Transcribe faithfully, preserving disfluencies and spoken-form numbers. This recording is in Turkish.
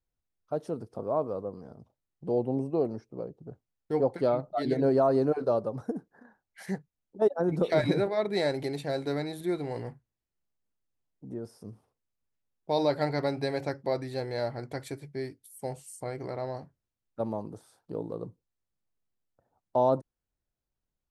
Kaçırdık tabii abi adam ya. Doğduğumuzda ölmüştü belki de. Yok be, Yok ya. Daha yeni, yeni ya yeni öldü adam. Ne yani geniş do- halde vardı yani. Geniş halde ben izliyordum onu. diyorsun. Vallahi kanka ben Demet Akbağ diyeceğim ya. Halit Akçatepe sonsuz saygılar ama. Tamamdır. Yolladım. Adil